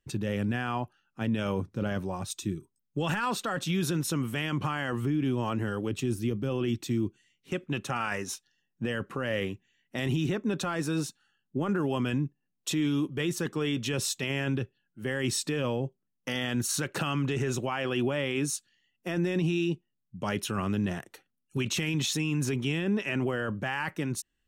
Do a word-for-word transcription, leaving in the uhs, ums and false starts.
today, and now I know that I have lost two. Well, Hal starts using some vampire voodoo on her, which is the ability to hypnotize their prey. And he hypnotizes Wonder Woman to basically just stand very still and succumb to his wily ways. And then he bites her on the neck. We change scenes again, and we're back in